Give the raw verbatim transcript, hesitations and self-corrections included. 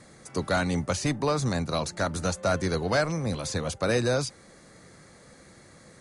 tocant impassibles mentre els caps d'estat i de govern i les seves parelles